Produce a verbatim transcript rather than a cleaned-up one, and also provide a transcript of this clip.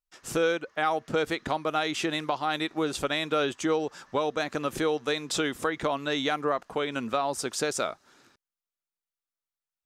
Third, Our Perfect Combination. In behind it was Fernando's Jewel. Well back in the field then to Freak on Knee, Yonder Up Queen and Val's Successor.